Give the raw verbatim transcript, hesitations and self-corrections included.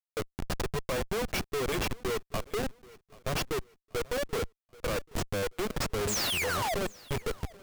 мы поймем, что речь идет о том, на что готовы тратить свое время, свою силу, на что